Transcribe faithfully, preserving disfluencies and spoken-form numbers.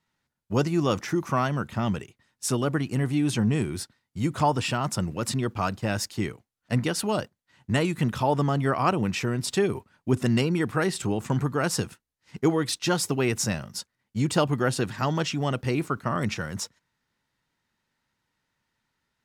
Whether you love true crime or comedy, celebrity interviews or news, you call the shots on what's in your podcast queue. And guess what? Now you can call them on your auto insurance too with the Name Your Price tool from Progressive. It works just the way it sounds. You tell Progressive how much you want to pay for car insurance,